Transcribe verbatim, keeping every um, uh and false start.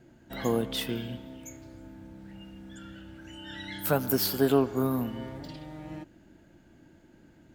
Poetry from this little room.